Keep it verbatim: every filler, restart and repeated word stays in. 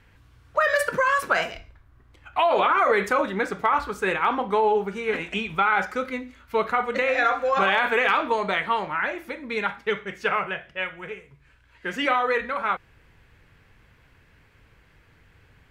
Where Mister Prosper at? Oh, I already told you. Mister Prosper said, I'm going to go over here and eat Vi's cooking for a couple days. Yeah, but home. After that, I'm going back home. I ain't fitting being out there with y'all at that wedding. Because he already know how.